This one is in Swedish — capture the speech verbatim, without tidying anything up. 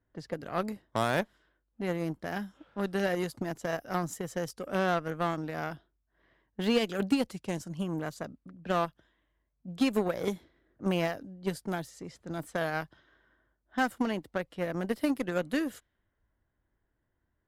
det ska drag. Nej. Det är det ju inte. Och det där just med att så här, anse sig stå över vanliga regler. Och det tycker jag är en sån himla så här, bra giveaway med just narcissisten. Att säga, här får man inte parkera, men det tänker du att du